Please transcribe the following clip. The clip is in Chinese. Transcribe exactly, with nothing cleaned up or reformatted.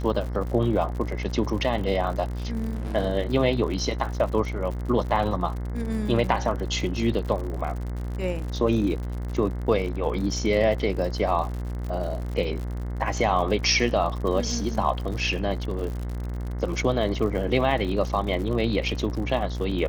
多的是公园或者是救助站这样的。嗯，呃，因为有一些大象都是落单了嘛，嗯，因为大象是群居的动物嘛，对，所以就会有一些这个叫呃给大象喂吃的和洗澡，同时呢就怎么说呢，就是另外的一个方面，因为也是救助站，所以